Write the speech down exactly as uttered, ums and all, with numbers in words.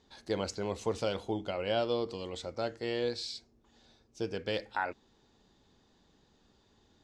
¿Qué más? Tenemos fuerza del Hulk cabreado, todos los ataques, C T P al...